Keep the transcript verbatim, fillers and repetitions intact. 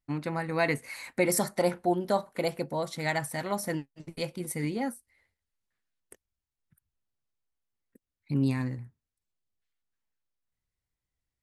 muchos más lugares. Pero esos tres puntos, ¿crees que puedo llegar a hacerlos en diez quince días? Genial.